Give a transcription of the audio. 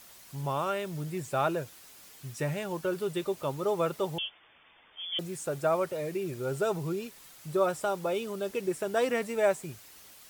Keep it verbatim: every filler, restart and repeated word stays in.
मां ऐं मुंहिंजी ज़ाल जंहिं होटल जो जेको कमिरो वरितो हो, उन जी सजावट अहिड़ी गज़ब हुई जो असां ॿई हुन खे ॾिसंदा ई रहिजी वियासीं।